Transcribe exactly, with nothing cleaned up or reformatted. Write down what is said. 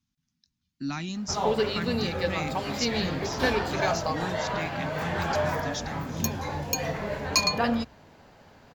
Lions hunt their prey with spells, as wolves take inhabitants by the stem.